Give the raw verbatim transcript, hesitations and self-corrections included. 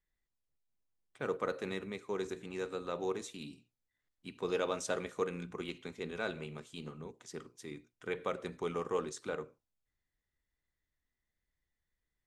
Claro, para tener mejores definidas las labores y, y poder avanzar mejor en el proyecto en general, me imagino, ¿no? Que se, se reparten pues los roles, claro.